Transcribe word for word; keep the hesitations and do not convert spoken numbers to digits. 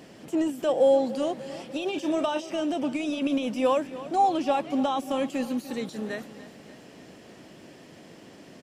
de oldu. Yeni Cumhurbaşkanı da bugün yemin ediyor. Ne olacak bundan sonra çözüm sürecinde?